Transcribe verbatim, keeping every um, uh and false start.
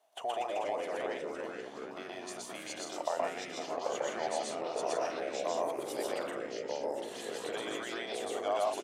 twenty twenty-three it is the feast of our nation's most real citizens, our nation of victory. Today's reading is from the Gospel